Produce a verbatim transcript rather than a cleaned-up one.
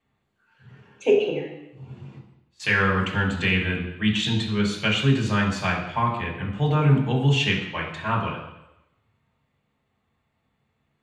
Take care. Sarah returned to David, reached into a specially designed side pocket, and pulled out an oval-shaped white tablet.